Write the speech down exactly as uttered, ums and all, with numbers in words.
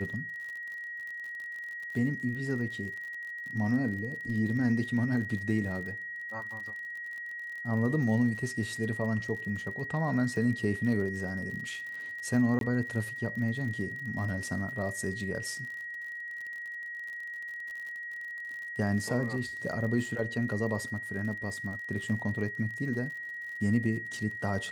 Benim Ibiza'daki manuelle yirmi N'deki manuel bir değil abi. Anladım. Anladın mı? Onun vites geçişleri falan çok yumuşak. O tamamen senin keyfine göre dizayn edilmiş. Sen o arabayla trafik yapmayacaksın ki manuel sana rahatsız edici gelsin. Yani sadece Doğru. işte arabayı sürerken gaza basmak, frene basmak, direksiyonu kontrol etmek değil de yeni bir kilit daha açılıyor.